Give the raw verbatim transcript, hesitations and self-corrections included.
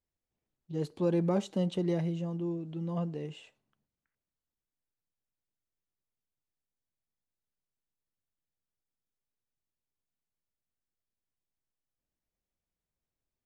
Já explorei bastante ali a região do, do Nordeste.